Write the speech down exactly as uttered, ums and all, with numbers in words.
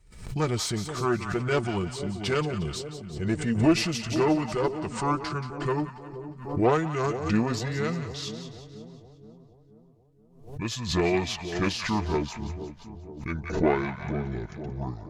Let us encourage benevolence and gentleness, and if he wishes to go without the fur-trimmed coat, why not do as he asks? Missus Ellis kissed her husband and quietly left the room.